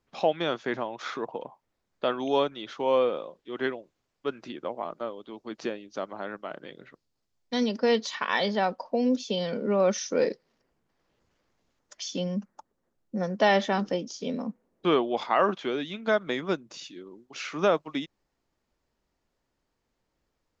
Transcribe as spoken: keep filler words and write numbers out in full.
泡面非常适合，但如果你说有这种问题的话，那我就会建议咱们还是买那个什么。那你可以查一下空瓶热水瓶能带上飞机吗？对，我还是觉得应该没问题，我实在不理